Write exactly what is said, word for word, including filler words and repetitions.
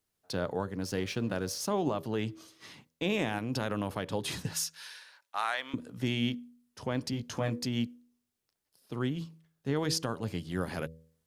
uh, organization that is so lovely. And I don't know if I told you this, I'm the twenty twenty-three. They always start like a year ahead of